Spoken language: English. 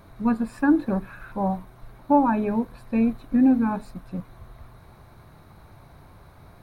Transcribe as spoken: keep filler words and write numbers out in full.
was a center for Ohio State University.